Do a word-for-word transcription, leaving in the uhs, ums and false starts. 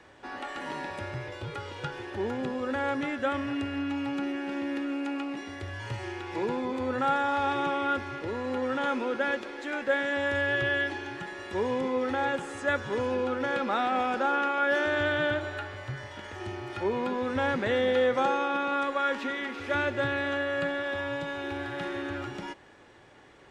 पूर्णमिदं पूर्णात् पूर्णमुदच्यते पूर्णस्य पूर्णमादाय पूर्णमेवावशिष्यते।